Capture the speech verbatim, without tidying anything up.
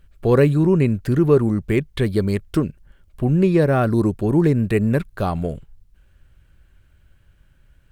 பொறையுறுநின் திருவருள் பேற்றய மேற்றுண் புண்ணியரா லுறுபொருளென் றெண்ணற் காமோ.